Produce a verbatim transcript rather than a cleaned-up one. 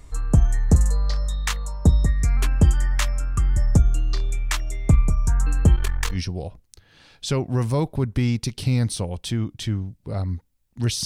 Usual. So revoke would be to cancel, to to um, rescind.